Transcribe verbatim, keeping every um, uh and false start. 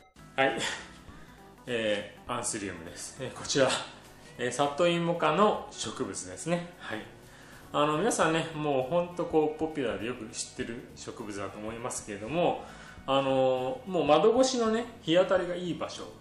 はい、えー、アンスリウムです。えー、こちら、えー、サトイモ科の植物ですね。はい。あの皆さんね、もうほんとこうポピュラーでよく知ってる植物だと思いますけれども、あのー、もう窓越しのね、日当たりがいい場所